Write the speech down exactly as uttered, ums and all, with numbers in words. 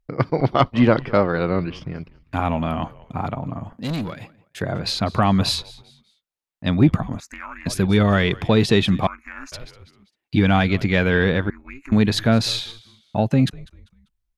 Why would you not cover it? I don't understand. I don't know. I don't know. Anyway, Travis, I promise, and we promise, is that we are a PlayStation podcast. You and I get together every week and we discuss all things